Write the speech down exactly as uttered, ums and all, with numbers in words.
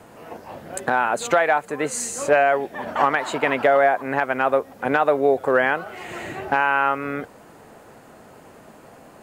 Uh, straight after this, uh, I'm actually going to go out and have another another walk around. Um,